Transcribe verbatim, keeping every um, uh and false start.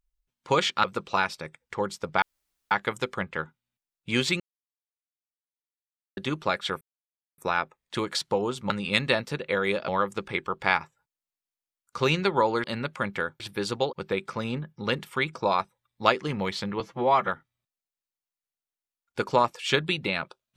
Push out the plastic towards the back of the printer, using the duplexer flap to expose on the indented area or of the paper path. Clean the roller in the printer visible with a clean, lint-free cloth lightly moistened with water. The cloth should be damp,